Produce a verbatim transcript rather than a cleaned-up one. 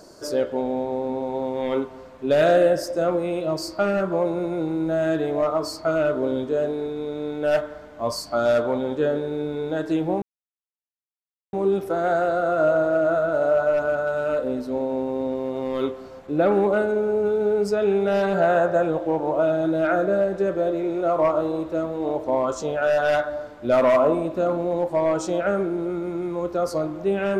لا يستوي أصحاب النار وأصحاب الجنة أصحاب الجنة هم الفائزون لو أنزلنا هذا القرآن على جبل لرأيته خاشعا لرأيته خاشعا متصدعا